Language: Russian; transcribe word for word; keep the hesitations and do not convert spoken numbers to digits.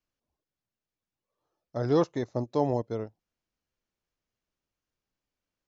алешка и фантом оперы